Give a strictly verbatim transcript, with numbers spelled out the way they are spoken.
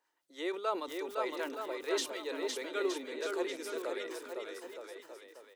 ಏವ್ಲಾ ಮತ್ತು ಪೈಠಣ್ ರೇಷ್ಮೆಯನ್ನು ಬೆಂಗಳೂರಿನಿಂದ ಖರೀದಿಸುತ್ತವೆ.